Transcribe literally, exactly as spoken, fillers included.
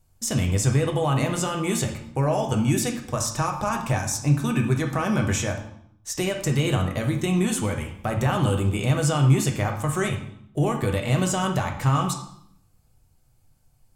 Listening is available on Amazon Music or all the music plus top podcasts included with your Prime membership. Stay up to date on everything newsworthy by downloading the Amazon Music app for free or go to amazon dot com.